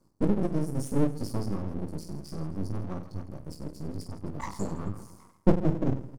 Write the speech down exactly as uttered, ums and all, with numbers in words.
Even though the slave just wasn't all that interesting, so there's not a lot to talk about this week, so we're just talking about the four months.